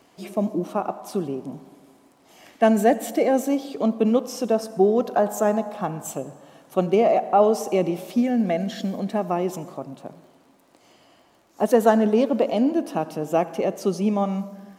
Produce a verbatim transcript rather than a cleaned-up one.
sich vom Ufer abzulegen. Dann setzte er sich und benutzte das Boot als seine Kanzel, von der aus er die vielen Menschen unterweisen konnte. Als er seine Lehre beendet hatte, sagte er zu Simon: